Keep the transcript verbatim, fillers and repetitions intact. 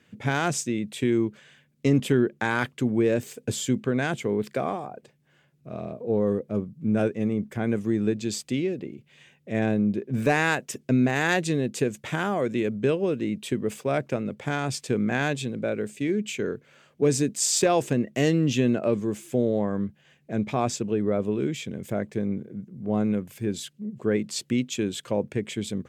capacity to interact with a supernatural, with God, uh, or a, not any kind of religious deity. And that imaginative power, the ability to reflect on the past, to imagine a better future, was itself an engine of reform and possibly revolution. In fact, in one of his great speeches called Pictures and